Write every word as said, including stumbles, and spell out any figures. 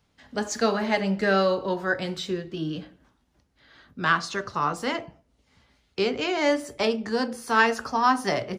Let's go ahead and go over into the master closet. It is a good size closet.